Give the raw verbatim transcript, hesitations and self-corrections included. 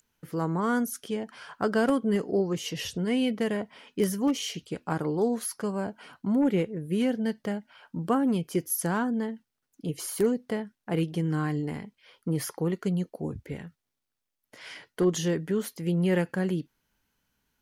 фламандские, огородные овощи Шнейдера, извозчики Орловского, море Вернета, баня Тициана. И все это оригинальное, нисколько не копия. Тот же бюст Венеры Калипсо